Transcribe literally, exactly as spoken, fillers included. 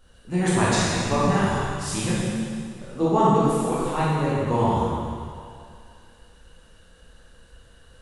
There's my checking club now. See him? The one with the fourth hind leg gone.